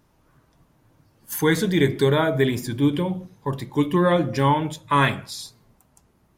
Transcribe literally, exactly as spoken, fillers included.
Fue subdirectora del Instituto Horticultural Johns Innes.